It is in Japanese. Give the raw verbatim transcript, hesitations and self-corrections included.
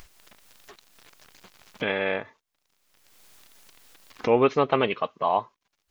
えー、動物のために買った？